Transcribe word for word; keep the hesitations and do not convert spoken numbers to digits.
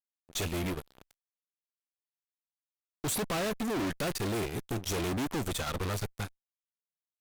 जलेबी बना। उसने पाया कि वो उल्टा चले तो जलेबी को विचार बना सकता है।